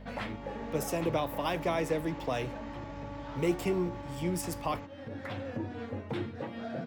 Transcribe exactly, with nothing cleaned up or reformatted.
but send about five guys every play. Make him use his pocket.